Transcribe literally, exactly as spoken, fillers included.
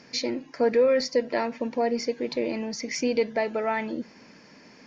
Khoduri stepped down from party secretary and was succeeded by Barani.